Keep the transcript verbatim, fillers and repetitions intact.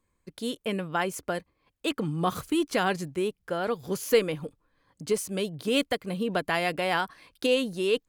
کی انوائس پر ایک مخفی چارج دیکھ کر غصے میں ہوں جس میں یہ تک نہیں بتایا گیا کہ یہ